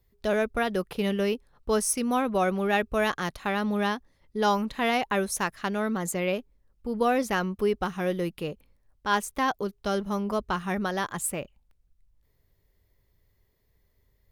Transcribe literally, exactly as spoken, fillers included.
উত্তৰৰ পৰা দক্ষিণলৈ, পশ্চিমৰ বড়মুৰাৰ পৰা আথাৰামুৰা, লংথাৰাই আৰু শাখানৰ মাজেৰে পূবৰ জামপুই পাহাৰলৈকে পাঁচটা উত্তলভংগ পাহাৰমালা আছে।